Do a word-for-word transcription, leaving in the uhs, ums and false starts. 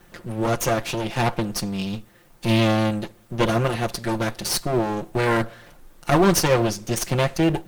what's actually happened to me, and that I'm going to have to go back to school, where I won't say I was disconnected,